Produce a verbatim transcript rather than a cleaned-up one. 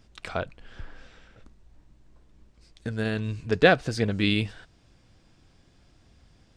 cut. And then the depth is going to be